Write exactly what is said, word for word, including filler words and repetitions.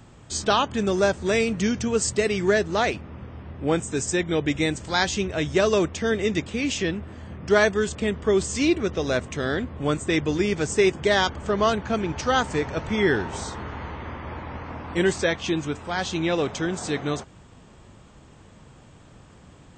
stopped in the left lane due to a steady red light. Once the signal begins flashing a yellow turn indication, drivers can proceed with the left turn once they believe a safe gap from oncoming traffic appears. Intersections with flashing yellow turn signals